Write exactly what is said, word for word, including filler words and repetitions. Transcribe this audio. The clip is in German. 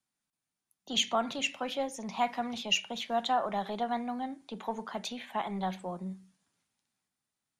Die Sponti-Sprüche sind herkömmliche Sprichwörter oder Redewendungen, die provokativ verändert wurden.